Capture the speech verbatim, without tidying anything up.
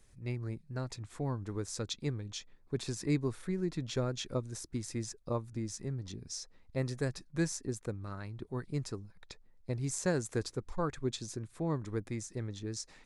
namely not informed with such image, which is able freely to judge of the species of these images, and that this is the mind or intellect. And he says that the part which is informed with these images